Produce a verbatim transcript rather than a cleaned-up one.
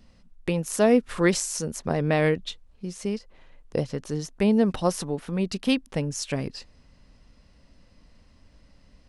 been so pressed since my marriage," he said, "that it has been impossible for me to keep things straight."